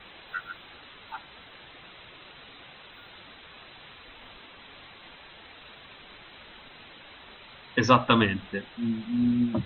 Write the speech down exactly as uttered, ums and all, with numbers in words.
Esattamente. Mm,